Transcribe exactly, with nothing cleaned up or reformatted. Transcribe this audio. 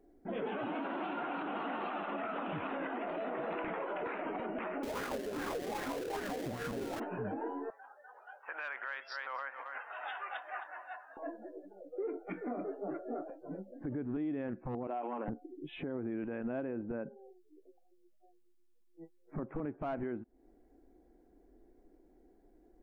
that a great story? It's a good lead-in for what I want to share with you today, and that is that for twenty-five years